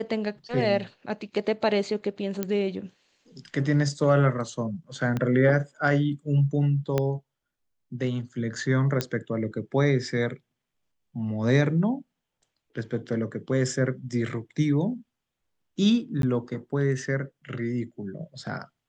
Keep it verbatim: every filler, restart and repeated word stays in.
tenga que Sí, ver. ¿A ti qué te parece o qué piensas de ello? que tienes toda la razón. O sea, en realidad hay un punto de inflexión respecto a lo que puede ser moderno, respecto a lo que puede ser disruptivo y lo que puede ser ridículo. O sea,